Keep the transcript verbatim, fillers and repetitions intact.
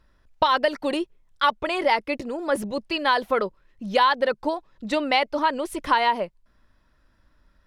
ਪਾਗਲ ਕੁੜੀ, ਆਪਣੇ ਰੈਕੇਟ ਨੂੰ ਮਜ਼ਬੂਤੀ ਨਾਲ ਫੜੋ। ਯਾਦ ਰੱਖੋ ਜੋ ਮੈਂ ਤੁਹਾਨੂੰ ਸਿਖਾਇਆ ਹੈ।